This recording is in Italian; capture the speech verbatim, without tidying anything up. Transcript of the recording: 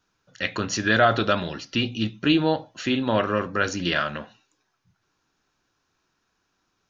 È considerato da molti il primo film horror brasiliano.